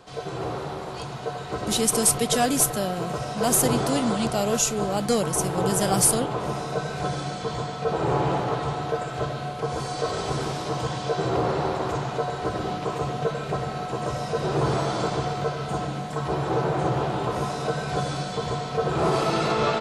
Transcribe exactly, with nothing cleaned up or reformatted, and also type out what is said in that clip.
Și este o specialistă la sărituri. Monica Roșu adoră să evolueze la sol.